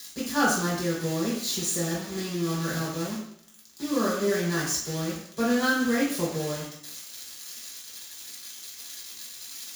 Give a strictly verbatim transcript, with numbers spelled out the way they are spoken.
"Because, my dear boy," she said, leaning on her elbow, "you are a very nice boy, but an ungrateful boy."